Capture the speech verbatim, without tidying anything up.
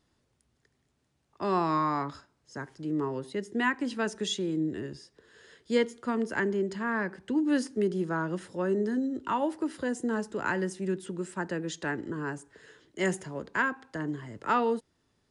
»Ach«, sagte die Maus, »jetzt merke ich, was geschehen ist. Jetzt kommt's an den Tag. Du bist mir die wahre Freundin. Aufgefressen hast du alles, wie du zu Gevatter gestanden hast. Erst Haut ab, dann halb aus.